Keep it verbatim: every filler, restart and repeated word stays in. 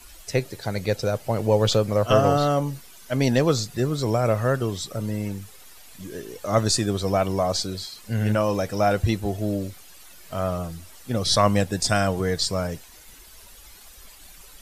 take to kind of get to that point? What were some of the hurdles? Um, I mean, there was there was a lot of hurdles. I mean, obviously there was a lot of losses. Mm-hmm. You know, like a lot of people who, um, you know, saw me at the time where it's like,